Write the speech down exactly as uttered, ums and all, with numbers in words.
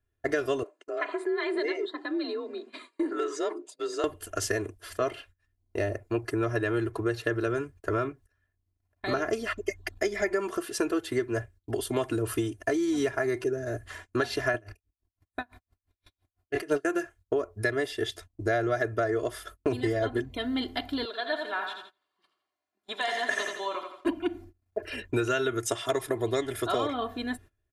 حاجة غلط. هاحس إن أنا عايزة أنام ليه؟ مش هاكمّل يومي. بالضبط، بالضبط. أصل يعني الفطار يعني ممكن الواحد يعمل له كوباية شاي بلبن تمام، مع حلو. أي حاجة ك أي حاجة جنبه خفيف ساندوتش جبنة، بقسماط لو في، أي حاجة كده تمشّي حالك. صح. لكن الغدا هو ده ماشي قشطة، ده الواحد بقى يُقف في ناس بقى ويعمل. بتكمّل أكل الغدا في العشا، دي بقى ناس جبارة. ده زي اللي بتسحّروا في رمضان الفطار. آه، في ناس